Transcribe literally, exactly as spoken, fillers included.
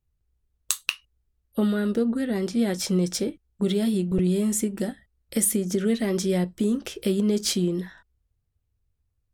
Omwambi gw'erangi ya kinekye guri ahaiguru y'enziga esiigirwe erangi ya pink eine ekiina.